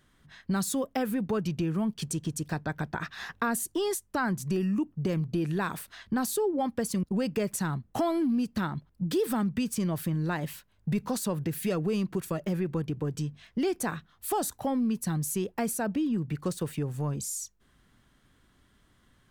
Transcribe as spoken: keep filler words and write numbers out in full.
Na so everybody dey run kitikiti katakata. As instant dey look them, dey laugh. Na so one person wey get am, come meet am, give am beating of him life because of the fear wey him put for everybody body. Later, first come meet am say, I sabi you because of your voice.